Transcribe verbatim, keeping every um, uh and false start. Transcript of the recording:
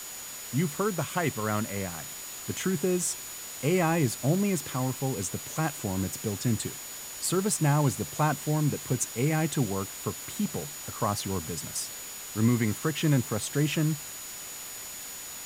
You've heard the hype around A I. The truth is, A I is only as powerful as the platform it's built into. ServiceNow is the platform that puts A I to work for people across your business, removing friction and frustration,